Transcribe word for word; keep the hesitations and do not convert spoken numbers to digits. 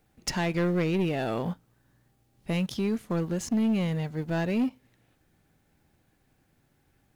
Tiger Radio. Thank you for listening in, everybody.